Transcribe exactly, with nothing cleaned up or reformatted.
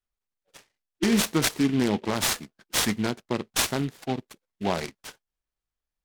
És d'estil neoclàssic, signat per Stanford White.